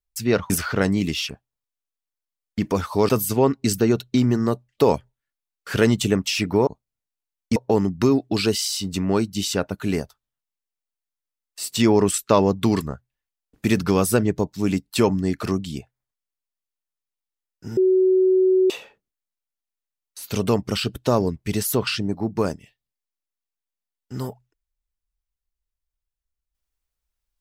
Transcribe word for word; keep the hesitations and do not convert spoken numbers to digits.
сверху из хранилища. И, похоже, этот звон издает именно то, хранителем чего, и он был уже седьмой десяток лет. Стиору стало дурно. Перед глазами поплыли темные круги. С трудом прошептал он пересохшими губами. Ну...